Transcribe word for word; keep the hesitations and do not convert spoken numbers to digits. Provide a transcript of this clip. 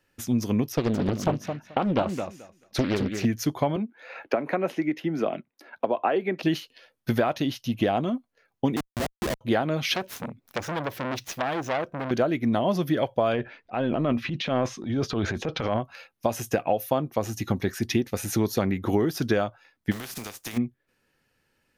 unsere Nutzerinnen und Nutzer anders zu ihrem Ziel zu kommen, dann kann das legitim sein. Aber eigentlich bewerte ich die gerne und ich werde die auch gerne schätzen. Das sind aber für mich zwei Seiten der Medaille, genauso wie auch bei allen anderen Features, User Stories et cetera. Was ist der Aufwand, was ist die Komplexität, was ist sozusagen die Größe der, wir müssen das Ding